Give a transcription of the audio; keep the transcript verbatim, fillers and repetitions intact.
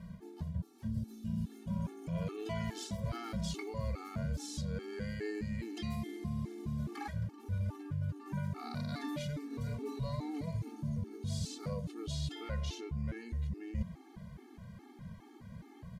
least that's what I say. I can live alone. Self-respect should make me